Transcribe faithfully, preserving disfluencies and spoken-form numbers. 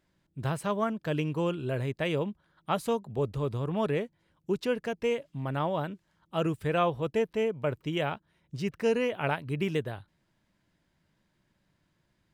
ᱫᱷᱟᱥᱟᱣᱟᱱ ᱠᱚᱞᱤᱝᱜᱚ ᱞᱟᱹᱲᱦᱟᱹᱭ ᱛᱟᱭᱚᱢ ᱚᱥᱳᱠ ᱵᱳᱣᱫᱽᱫᱷᱚ ᱫᱷᱚᱨᱚᱢ ᱨᱮ ᱩᱪᱟᱹᱲ ᱠᱟᱛᱮ ᱢᱟᱱᱣᱟᱱ ᱟᱹᱨᱩᱯᱷᱮᱨᱟᱣ ᱦᱚᱛᱮᱛᱮ ᱵᱟᱹᱲᱛᱤᱭᱟᱜ ᱡᱤᱛᱠᱟᱹᱨᱮ ᱟᱲᱟᱜ ᱜᱤᱰᱤ ᱞᱮᱫᱼᱟ ᱾